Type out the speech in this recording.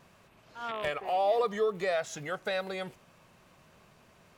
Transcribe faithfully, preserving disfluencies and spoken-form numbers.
Oh, and okay. all of your guests and your family and